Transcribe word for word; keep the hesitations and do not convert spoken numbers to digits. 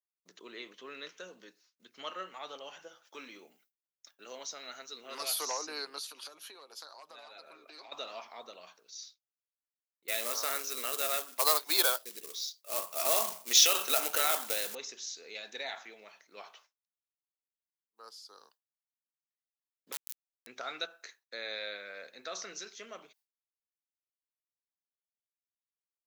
بتقول ايه؟ بتقول ان انت بت... بتمرن عضله واحده كل يوم، اللي هو مثلا انا هنزل النهارده النصف العلوي النصف الخلفي ولا عضله واحده كل يوم؟ عضله واحده عضله واحده بس. يعني آه. مثلا هنزل النهارده العب عضله كبيره بس اه اه مش شرط، لا ممكن العب بايسبس يعني دراع في يوم واحد لوحده بس. آه. انت عندك آه... انت اصلا نزلت جيم قبل